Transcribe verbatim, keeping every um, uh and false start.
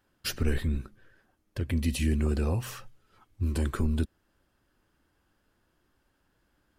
sprechen. Da ging die Tür nur auf und dann kommt